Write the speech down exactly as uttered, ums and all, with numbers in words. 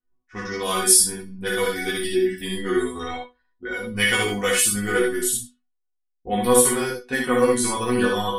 Çocuğun ailesinin ne kadar ileri gidebildiğini görüyorlar ve ne kadar uğraştığını görebiliyorsun. Ondan sonra tekrardan bizim adamın yalan